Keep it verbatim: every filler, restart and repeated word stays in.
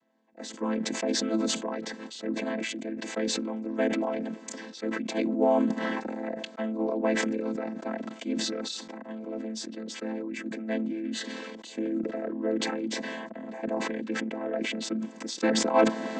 a sprite to face another sprite, so we can actually get it to face along the red line. So if we take one uh, angle away from the other, that gives us that angle of incidence there, which we can then use to uh, rotate and head off in a different direction. So the steps that I've